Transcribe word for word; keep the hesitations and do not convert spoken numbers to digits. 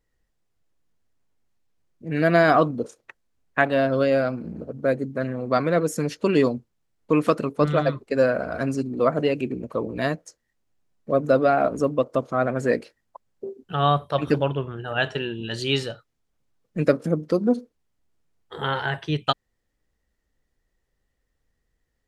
ان انا اطبخ. حاجه هوايه بحبها جدا وبعملها، بس مش كل يوم. كل فتره لفتره احب امم. كده انزل لوحدي اجيب المكونات وابدا بقى اظبط طبخ على مزاجي. اه، انت الطبخ برضو من الهوايات اللذيذة. انت بتحب تطبخ؟ آه اكيد.